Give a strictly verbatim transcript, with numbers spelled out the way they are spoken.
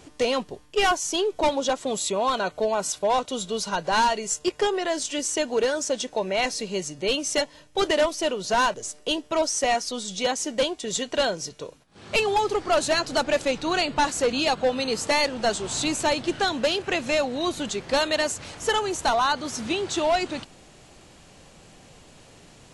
tempo. E assim como já funciona com as fotos dos radares e câmeras de segurança de comércio e residência, poderão ser usadas em processos de acidentes de trânsito. Em um outro projeto da Prefeitura, em parceria com o Ministério da Justiça e que também prevê o uso de câmeras, serão instalados vinte e oito equipamentos